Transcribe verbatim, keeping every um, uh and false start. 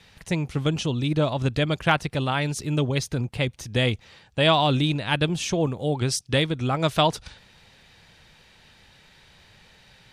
Acting provincial leader of the Democratic Alliance in the Western Cape today. They are Arlene Adams, Sean August, David Langeveld,